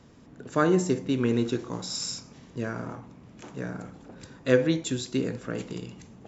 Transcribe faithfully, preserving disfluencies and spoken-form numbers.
fire safety manager course ya ya every Tuesday and Friday